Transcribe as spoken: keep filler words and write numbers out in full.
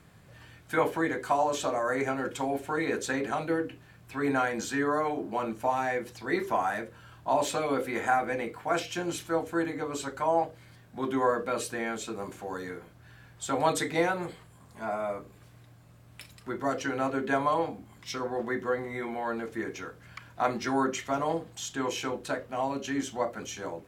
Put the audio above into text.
Feel free to call us at our eight hundred toll free. It's eight hundred, three nine zero, one five three five. Also, if you have any questions, feel free to give us a call. We'll do our best to answer them for you. So once again, uh, we brought you another demo. Sure, we'll be bringing you more in the future. I'm George Fennell, Steel Shield Technologies Weapon Shield.